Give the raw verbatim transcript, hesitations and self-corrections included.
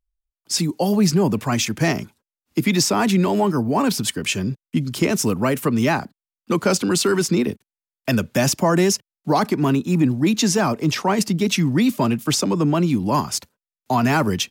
so you always know the price you're paying. If you decide you no longer want a subscription, you can cancel it right from the app. No customer service needed. And the best part is, Rocket Money even reaches out and tries to get you refunded for some of the money you lost. On average,